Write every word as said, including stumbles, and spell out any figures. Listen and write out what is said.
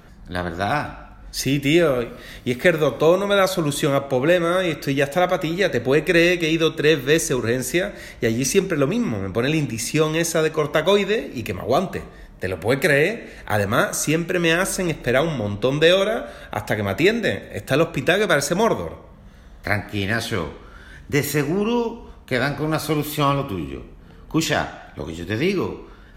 La verdad. Sí, tío. Y es que el doctor no me da solución al problema y estoy ya hasta la patilla. Te puedes creer que he ido tres veces a urgencias y allí siempre lo mismo. Me pone la indicción esa de cortacoides y que me aguante. ¿Te lo puedes creer? Además, siempre me hacen esperar un montón de horas hasta que me atienden. Está el hospital que parece Mordor. Tranquinazo. De seguro que dan con una solución a lo tuyo. Escucha, lo que yo te digo...